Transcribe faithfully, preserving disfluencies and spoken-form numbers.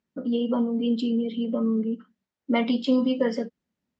यही बनूँगी, इंजीनियर ही बनूँगी। मैं टीचिंग भी कर सक